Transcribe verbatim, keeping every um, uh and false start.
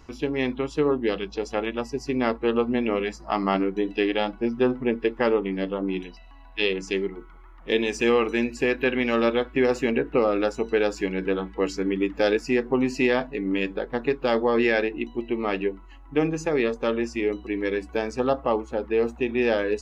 pronunciamiento se volvió a rechazar el asesinato de los menores a manos de integrantes del Frente Carolina Ramírez de ese grupo. En ese orden se determinó la reactivación de todas las operaciones de las fuerzas militares y de policía en Meta, Caquetá, Guaviare y Putumayo, donde se había establecido en primera instancia la pausa de hostilidades